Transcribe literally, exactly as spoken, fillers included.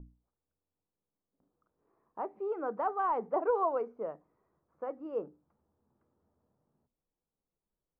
Афина, давай, здоровайся, Садень.